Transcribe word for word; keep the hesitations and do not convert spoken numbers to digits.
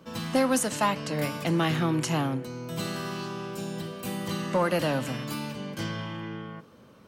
There was a factory in my hometown, boarded over.